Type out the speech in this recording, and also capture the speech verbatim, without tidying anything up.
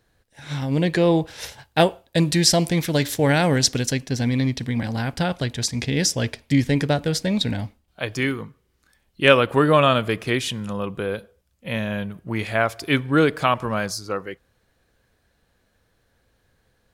I'm going to go out and do something for like four hours, but it's like, does that mean I need to bring my laptop, like just in case? Like, do you think about those things or no? I do. Yeah, like we're going on a vacation in a little bit, and we have to, it really compromises our vacation.